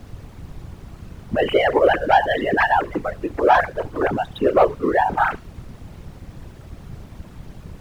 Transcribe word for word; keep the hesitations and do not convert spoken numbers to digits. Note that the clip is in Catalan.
Vegeu les dades generals i particulars de programació del programa.